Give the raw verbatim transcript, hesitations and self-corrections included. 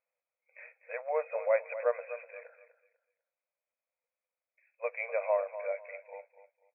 There were some white supremacists there, looking to harm black people.